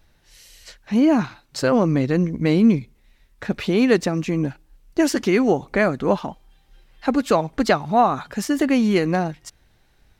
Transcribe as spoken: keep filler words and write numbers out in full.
哎呀，这么美的美女，可便宜了将军了。要是给我，该有多好！他不装不讲话，可是这个眼啊，